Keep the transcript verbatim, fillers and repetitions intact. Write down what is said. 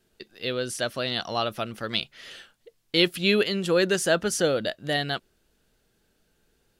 it was definitely a lot of fun for me. If you enjoyed this episode, then